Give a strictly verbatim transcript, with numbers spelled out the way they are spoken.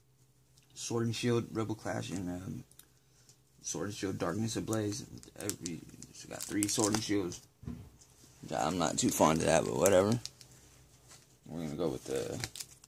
Sword and Shield, Rebel Clash, and um, Sword and Shield, Darkness Ablaze. Every so got three Sword and Shields. I'm not too fond of that, but whatever. We're gonna go with the